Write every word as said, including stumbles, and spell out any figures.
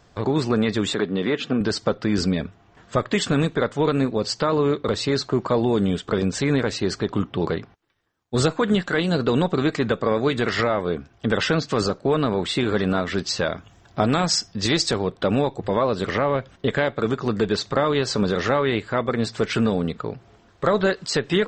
грузла недзе ў сярэднявечным дэспатызме. Фактычна мы ператвораны ў адсталую расійскую калонію з правінцыйнай расійскай культурай. У заходніх краінах даўно прывыклі да прававой дзяржавы і вяршэнства закона ва ўсіх галінах жыцця. А нас дзвесце год таму акупавала дзяржава, якая прывыкла да бяспраўя, самадзяржаўя і хабарніцтва чыноўнікаў. Праўда, цяпер